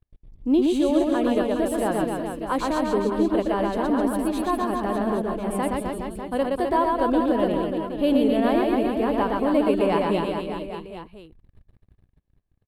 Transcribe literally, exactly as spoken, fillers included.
निःशोध आणि रक्तस्राव अशा दोन्ही प्रकारच्या मस्तिष्काघातांना रोखण्यासाठी रक्तदाब कमी करणे हे निर्णायकरित्या दाखवले गेले आहे.